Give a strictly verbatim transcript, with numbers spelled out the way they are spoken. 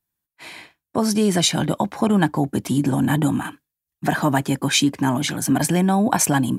Později zašel do obchodu nakoupit jídlo na doma. Vrchovatě košík naložil zmrzlinou a slaným